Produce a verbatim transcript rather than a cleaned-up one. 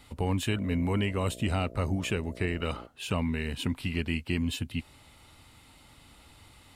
Borgerne selv, men må ikke også, de har et par husadvokater, som, øh, som kigger det igennem, så de